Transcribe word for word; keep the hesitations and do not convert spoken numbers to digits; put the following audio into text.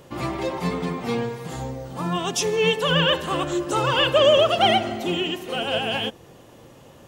Agitata da dolenti freddi